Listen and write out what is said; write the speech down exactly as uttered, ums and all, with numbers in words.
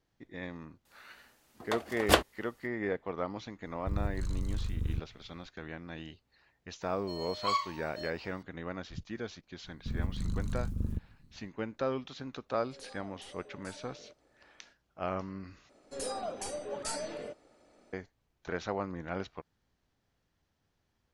Em, creo que, creo que acordamos en que no van a ir niños y, y las personas que habían ahí estado dudosas, pues ya, ya dijeron que no iban a asistir, así que son- seríamos cincuenta cincuenta adultos en total, seríamos ocho mesas. Am, eh, Tres aguas minerales por